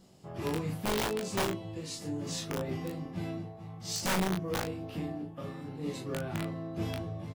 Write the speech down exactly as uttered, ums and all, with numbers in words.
Oh, it feels like pistons scraping, steel breaking on his brow.